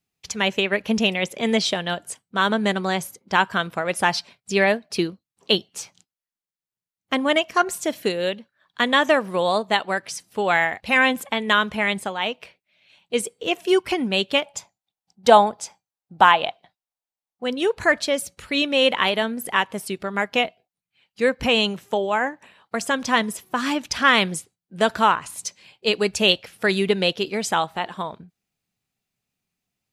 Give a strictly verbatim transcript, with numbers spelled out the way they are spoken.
to my favorite containers in the show notes, mamaminimalist.com forward slash zero two eight. And when it comes to food, another rule that works for parents and non-parents alike is if you can make it, don't buy it. When you purchase pre-made items at the supermarket, you're paying four or sometimes five times the cost it would take for you to make it yourself at home.